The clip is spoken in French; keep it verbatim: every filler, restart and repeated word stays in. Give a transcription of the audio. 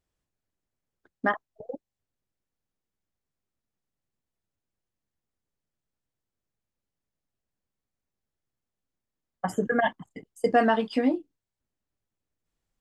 Bah, ah, c'est pas, Ma- c'est pas Marie Curie?